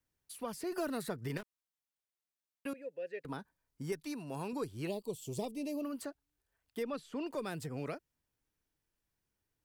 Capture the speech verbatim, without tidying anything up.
श्वासै गर्न सक्दिनँ। यो बजेटमा यति महँगो हिराको सुझाव दिँदै हुनुहुन्छ? के म सुनको मान्छे हुँ र?